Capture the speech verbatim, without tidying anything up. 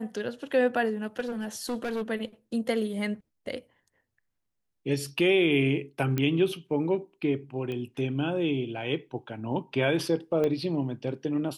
aventuras porque me parece una persona súper, súper inteligente. Es que también yo supongo que por el tema de la época, ¿no? Que ha de ser padrísimo meterte en una